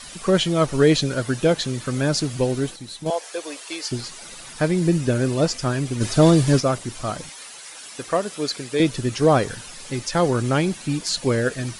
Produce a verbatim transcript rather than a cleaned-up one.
The crushing operation of reduction from massive boulders to small pebbly pieces having been done in less time than the telling has occupied. The product was conveyed to the dryer, a tower nine feet square and